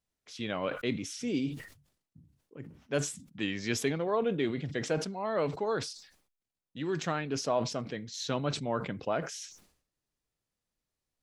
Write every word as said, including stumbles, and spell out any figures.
you know, A B C, like that's the easiest thing in the world to do. We can fix that tomorrow. Of course. You were trying to solve something so much more complex